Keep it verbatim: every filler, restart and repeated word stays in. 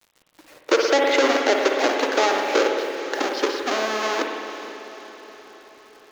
The section at the Pentagon pit consists